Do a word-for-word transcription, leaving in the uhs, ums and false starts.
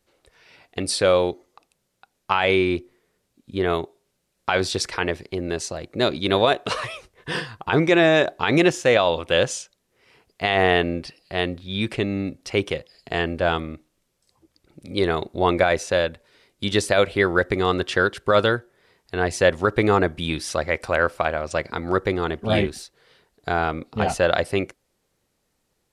And so I, you know, I was just kind of in this like, no, you know what? I'm going to, I'm going to say all of this and, and you can take it. And, um, you know, one guy said, you just out here ripping on the church, brother? And I said, ripping on abuse. Like I clarified, I was like, I'm ripping on abuse. Right. Um, yeah. I said, I think